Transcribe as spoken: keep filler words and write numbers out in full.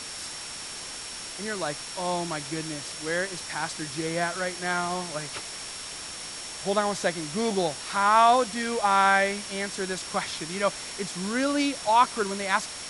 And you're like, oh my goodness, where is Pastor Jay at right now? Like, hold on one second. Google, how do I answer this question? You know, it's really awkward when they ask